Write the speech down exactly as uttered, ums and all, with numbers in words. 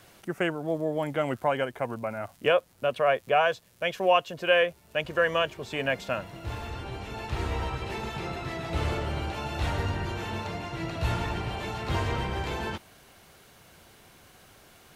your favorite World War One gun, we probably got it covered by now. Yep, that's right. Guys, thanks for watching today. Thank you very much. We'll see you next time.